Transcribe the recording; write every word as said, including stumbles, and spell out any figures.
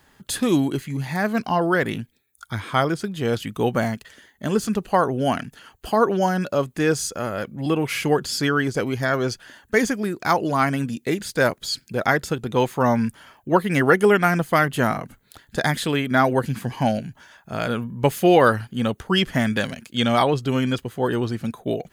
Two, if you haven't already, I highly suggest you go back and listen to part one. Part one of this uh, little short series that we have is basically outlining the eight steps that I took to go from working a regular nine to five job to actually now working from home. Uh, before, you know, pre-pandemic, you know, I was doing this before it was even cool.